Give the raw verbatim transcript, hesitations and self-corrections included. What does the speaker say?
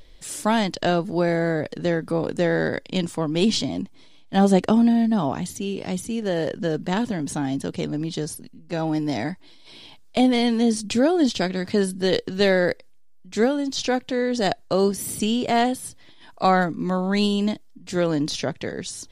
front of where they're go they're in formation. And I was like, oh no, no, no. I see I see the, the bathroom signs. Okay, let me just go in there. And then this drill instructor, because the their drill instructors at O C S are Marine drill instructors.